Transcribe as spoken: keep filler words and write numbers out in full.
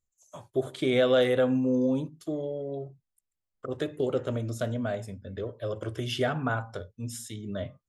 porque ela era muito protetora também dos animais, entendeu? Ela protegia a mata em si, né?